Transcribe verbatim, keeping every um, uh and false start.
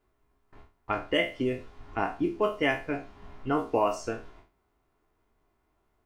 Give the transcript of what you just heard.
até que a hipoteca não possa